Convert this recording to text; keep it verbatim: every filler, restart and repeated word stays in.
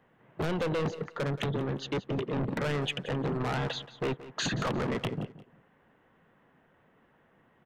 Nonetheless, it currently remains deeply entrenched in the Myers-Briggs community.